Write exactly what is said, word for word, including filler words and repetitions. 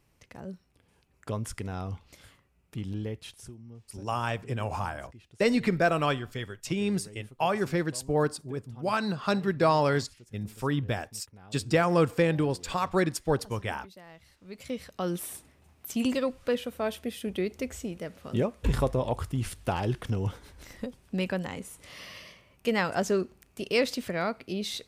Gell? Ganz genau. Wie letzten Sommer. Live in Ohio. Then you can bet on all your favorite teams in all your favorite sports with one hundred dollars in free bets. Just download FanDuel's top-rated sportsbook app. Wirklich als Zielgruppe schon fast bist du dort gewesen, in dem Fall. Ja, ich habe da aktiv teilgenommen. Mega nice. Genau, also die erste Frage ist,